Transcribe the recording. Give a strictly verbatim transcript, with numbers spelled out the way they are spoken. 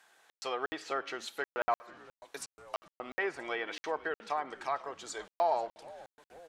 So the researchers figured out, it's, amazingly, in a short period of time, the cockroaches evolved